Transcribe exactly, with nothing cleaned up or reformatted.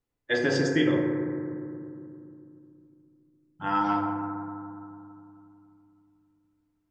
¿Es de ese estilo? Ah.